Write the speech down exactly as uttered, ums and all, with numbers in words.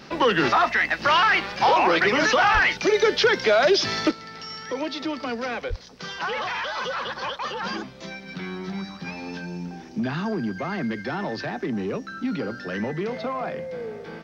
Hamburgers. Soft drink and fries. All regular size. Pretty good trick, guys. But what'd you do with my rabbit? Now, when you buy a McDonald's Happy Meal, you get a Playmobil toy.